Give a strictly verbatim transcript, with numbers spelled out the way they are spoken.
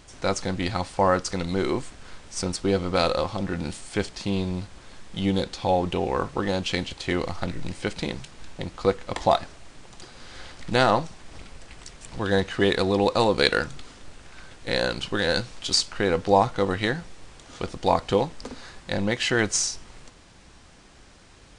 that's going to be how far it's going to move. Since we have about a one hundred fifteen unit tall door, we're going to change it to one hundred fifteen and click apply. Now we're going to create a little elevator, and we're going to just create a block over here with the block tool, and make sure it's